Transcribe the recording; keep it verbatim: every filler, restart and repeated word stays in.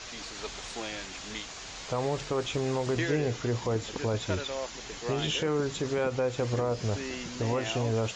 Потому что очень много денег приходится платить. И дешевле тебе отдать обратно. Ты больше ни за что